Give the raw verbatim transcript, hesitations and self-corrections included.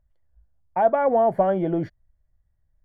I buy one fine yellow